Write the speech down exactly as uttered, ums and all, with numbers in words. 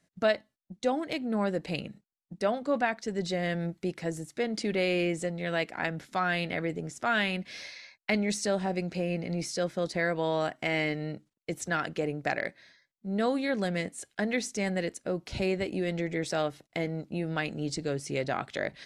but don't ignore the pain. Don't go back to the gym because it's been two days and you're like, I'm fine, everything's fine, and you're still having pain and you still feel terrible and it's not getting better. Know your limits, understand that it's okay that you injured yourself and you might need to go see a doctor.